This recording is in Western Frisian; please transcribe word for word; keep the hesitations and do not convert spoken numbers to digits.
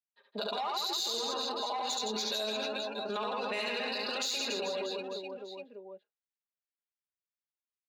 De âldste soan fan it âldshûs Urve, dat no wennet troch syn broer.